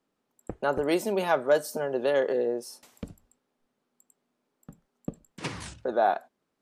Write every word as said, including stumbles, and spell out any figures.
Now the reason we have redstone under there is for that.